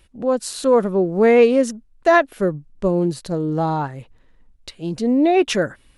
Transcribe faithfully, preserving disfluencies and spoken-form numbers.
What sort of a way is that for bones to lie? 'Tain't in nature.